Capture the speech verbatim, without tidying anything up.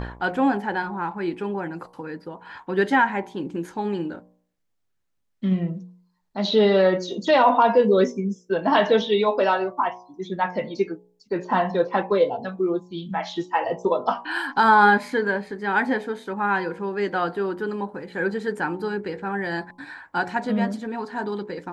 呃，中文菜单的话会以中国人的口味做，我觉得这样还挺挺聪明的。嗯，但是这这要花更多心思，那就是又回到这个话题，就是那肯定这个这个餐就太贵了，那不如自己买食材来做了。啊，是的，是这样，而且说实话，有时候味道就就那么回事儿，尤其是咱们作为北方人，啊、他这边其实嗯没有太多的北方。